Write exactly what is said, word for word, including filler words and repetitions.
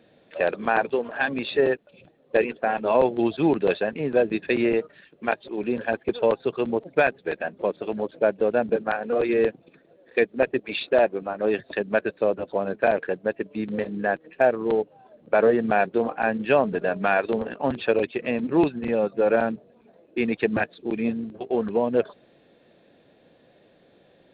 کرد. مردم همیشه در این صحنه‌ها حضور داشتن. این وظیفه مسئولین هست که پاسخ مثبت بدن. پاسخ مثبت دادن به معنای خدمت بیشتر، به معنای خدمت صادقانه تر، خدمت بی‌منت‌تر رو برای مردم انجام بدن. مردم آنچه را که امروز نیاز دارن اینه که مسئولین به عنوان